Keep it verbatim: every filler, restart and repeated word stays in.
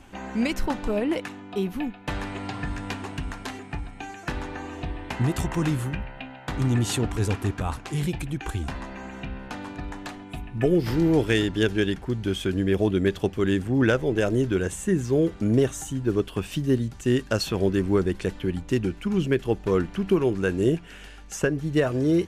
Métropole et vous. Métropole et vous, une émission présentée par Éric Dupri. Bonjour et bienvenue à l'écoute de ce numéro de Métropole et vous, l'avant-dernier de la saison. Merci de votre fidélité à ce rendez-vous avec l'actualité de Toulouse Métropole tout au long de l'année. Samedi dernier,